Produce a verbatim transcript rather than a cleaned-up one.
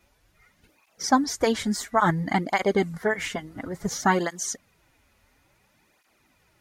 Some stations run an edited version with the silence